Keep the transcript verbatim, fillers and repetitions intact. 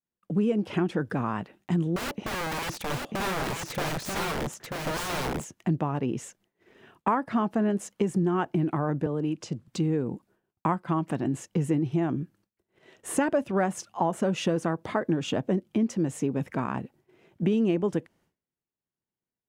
we encounter God and let Him minister wholeness to our souls, to our minds and bodies. Our confidence is not in our ability to do. Our confidence is in Him. Sabbath rest also shows our partnership and intimacy with God, being able to